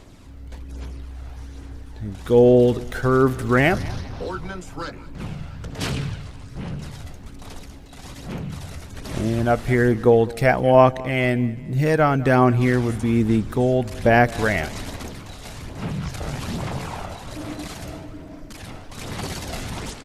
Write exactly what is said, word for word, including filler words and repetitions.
Gold curved ramp. Ordnance ready. And up here, gold catwalk, and head on down here would be the gold back ramp.